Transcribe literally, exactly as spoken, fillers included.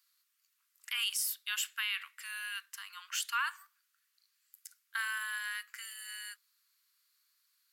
É isso, eu espero que tenham gostado, uh, que